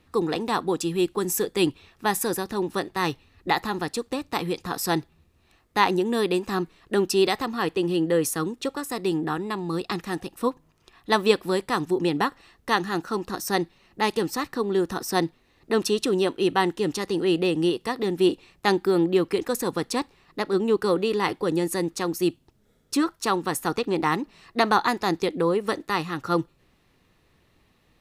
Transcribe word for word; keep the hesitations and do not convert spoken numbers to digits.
cùng lãnh đạo Bộ Chỉ huy Quân sự tỉnh và Sở Giao thông Vận tải đã thăm và chúc Tết tại huyện Thọ Xuân. Tại những nơi đến thăm, đồng chí đã thăm hỏi tình hình đời sống, chúc các gia đình đón năm mới an khang thịnh phúc. Làm việc với Cảng vụ miền Bắc, Cảng hàng không Thọ Xuân, Đài kiểm soát không lưu Thọ Xuân, đồng chí chủ nhiệm Ủy ban Kiểm tra Tỉnh ủy đề nghị các đơn vị tăng cường điều kiện cơ sở vật chất, đáp ứng nhu cầu đi lại của nhân dân trong dịp trước, trong và sau Tết Nguyên đán, đảm bảo an toàn tuyệt đối vận tải hàng không.